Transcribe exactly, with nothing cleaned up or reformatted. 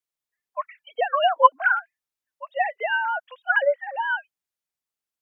porque si ya no damos más, o sea, ya tú sales al aire.